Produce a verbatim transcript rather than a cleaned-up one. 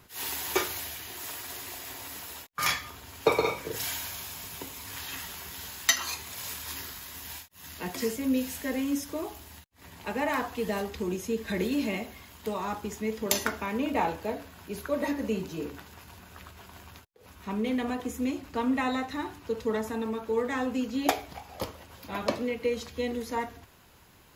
अच्छे से मिक्स करें इसको। अगर आपकी दाल थोड़ी सी खड़ी है तो आप इसमें थोड़ा सा पानी डालकर इसको ढक दीजिए। हमने नमक इसमें कम डाला था तो थोड़ा सा नमक और डाल दीजिए आप अपने टेस्ट के अनुसार।